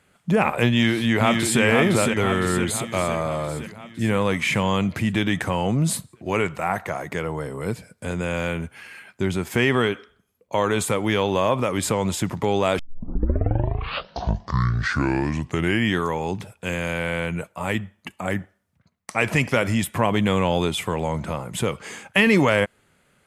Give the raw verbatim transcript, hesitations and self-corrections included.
Yeah, and you, you have you, to say have that to there's, say, uh, you know, like Sean P. Diddy Combs. What did that guy get away with? And then there's a favorite artist that we all love that we saw in the Super Bowl last cooking shows with an eighty-year-old. And I, I, I think that he's probably known all this for a long time. So anyway...